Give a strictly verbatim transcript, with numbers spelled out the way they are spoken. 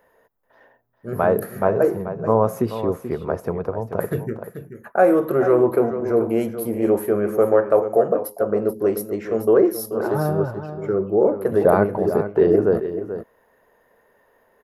Uhum. Mas, mas assim, Aí, não assisti o filme, mas tenho muita vontade. aí outro jogo que eu joguei que virou filme foi Mortal Kombat, também no PlayStation dois. Não sei se você Ah, jogou, que daí já, também com tem aquele. certeza.